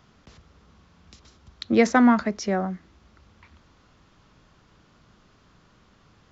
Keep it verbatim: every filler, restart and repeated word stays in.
я сама хотела